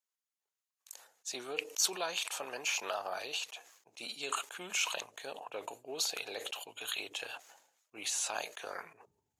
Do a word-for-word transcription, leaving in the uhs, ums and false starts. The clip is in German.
Sie wird zu leicht von Menschen erreicht, die ihre Kühlschränke oder große Elektrogeräte recyceln.